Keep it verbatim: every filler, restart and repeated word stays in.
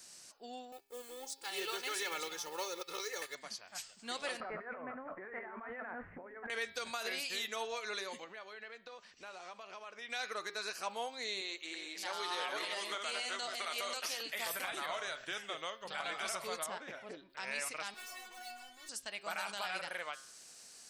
Un hummus, canelones... ¿Y entonces qué os lleva? ¿Lo que sobró del otro día o qué pasa? No, pero... mañana voy a un evento en Madrid sí, sí. y no voy, le digo, pues mira, voy a un evento, nada, gambas gabardina, croquetas de jamón y... y no, pero entiendo, entiendo que el... Zanahoria, entiendo, ¿no? Con palitas de zanahoria. Pues a mí se me pone hummus, estaré contando la vida.